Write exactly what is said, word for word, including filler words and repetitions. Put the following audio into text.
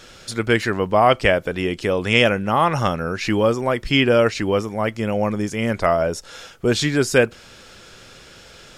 A picture of a bobcat that he had killed. He had a non-hunter. She wasn't like PETA, or she wasn't like, you know, one of these antis, but she just said,